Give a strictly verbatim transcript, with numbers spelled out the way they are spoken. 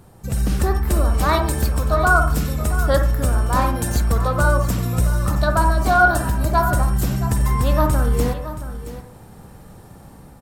クックは毎日言葉をかける。クックは毎日言葉をかける。言葉のじょうろが目が育ち、目がという